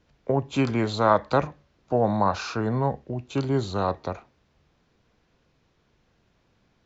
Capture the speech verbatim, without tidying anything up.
утилизатор по машину утилизатор